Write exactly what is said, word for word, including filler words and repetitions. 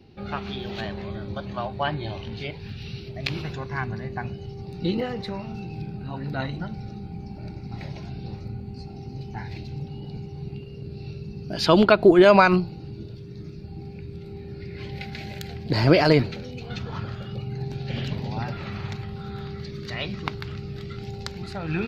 Khắc gì lúc này mất máu quá nhiều chết. Anh nghĩ phải cho than vào đây tăng tí nữa cho hồng đầy lắm. Sống các cụ cho ăn. Để mẹ lên. Cháy. Sao lướt.